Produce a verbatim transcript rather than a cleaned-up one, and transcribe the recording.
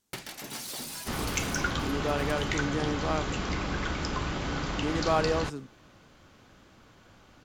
Anybody got a King James Bible? Anybody else's